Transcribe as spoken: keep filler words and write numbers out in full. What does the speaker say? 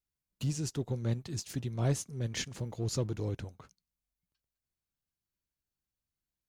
Dieses Dokument ist für die meisten Menschen von großer Bedeutung.